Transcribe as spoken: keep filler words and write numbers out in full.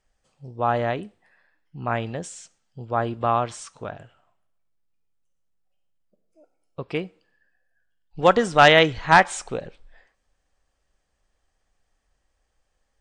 yi minus y bar square. Okay, what is yi hat square?